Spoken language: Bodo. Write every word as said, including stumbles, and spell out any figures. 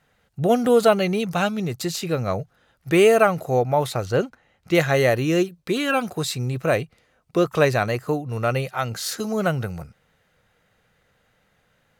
बन्द जानायनि बा मिनिटसो सिगाङाव बे रांख'-मावसाजों देहायारियै बे रांख' सिंनिफ्राय बोख्लायजानायखौ नुनानै आं सोमो नांदोंमोन।